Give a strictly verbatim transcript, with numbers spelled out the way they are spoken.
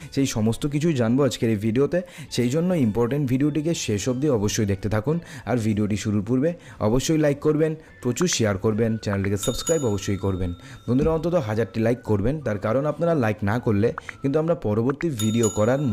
সেই সমস্ত কিছুই জানবো আজকের এই ভিডিওতে। সেই জন্য ইম্পর্টেন্ট ভিডিওটিকে শেষ অবধি অবশ্যই দেখতে থাকুন। আর ভিডিওটি শুরুর পূর্বে অবশ্যই লাইক করবেন, প্রচুর শেয়ার করবেন, চ্যানেলটিকে সাবস্ক্রাইব অবশ্যই করবেন। বন্ধুরা অন্তত হাজারটি লাইক করবেন, তার কারণ আপনারা লাইক না করলে কিন্তু আমরা পরবর্তী ভিডিও করার